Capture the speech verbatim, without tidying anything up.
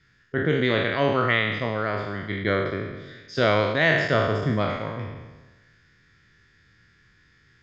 There couldn't be like an overhang somewhere else where you could go to. So that stuff was too much for me.